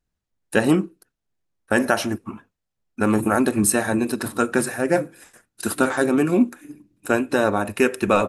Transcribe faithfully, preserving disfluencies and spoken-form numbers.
فاهم؟ فانت عشان يكون لما يكون عندك مساحه ان انت تختار كذا حاجه، بتختار حاجه منهم. فانت بعد كده بتبقى